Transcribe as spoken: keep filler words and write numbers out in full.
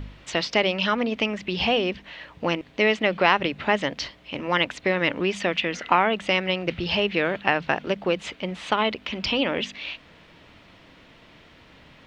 are studying how many things behave when there is no gravity present. In one experiment, researchers are examining the behavior of uh, liquids inside containers